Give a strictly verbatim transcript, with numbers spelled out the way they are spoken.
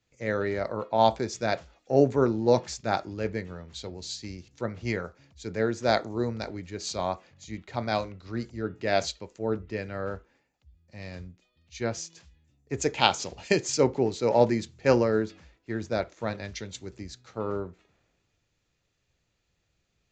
area or office that overlooks that living room. So we'll see from here. So there's that room that we just saw. So you'd come out and greet your guests before dinner, and just, it's a castle. It's so cool. So all these pillars, here's that front entrance with these curved